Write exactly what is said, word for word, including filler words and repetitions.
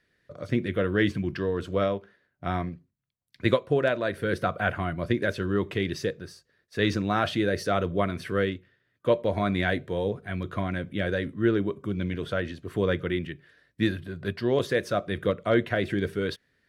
I think they've got a reasonable draw as well. Um, they got Port Adelaide first up at home. I think that's a real key to set this season. Last year they started one and three, got behind the eight ball, and were kind of, you know, they really were good in the middle stages before they got injured. The, the, the draw sets up, they've got OK through the first